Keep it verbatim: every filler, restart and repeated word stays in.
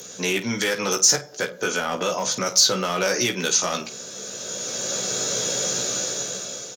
Daneben werden Rezeptwettbewerbe auf nationaler Ebene veranstaltet.